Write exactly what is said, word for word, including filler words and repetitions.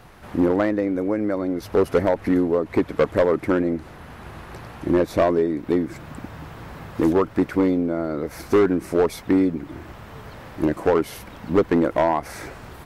And your landing, the windmilling is supposed to help you uh, keep the propeller turning, and that's how they they've they work between uh, the third and fourth speed, and of course whipping it off.